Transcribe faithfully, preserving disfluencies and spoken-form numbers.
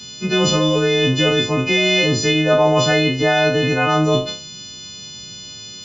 Yo soy Jordi Fortín, enseguida vamos a ir ya desgranando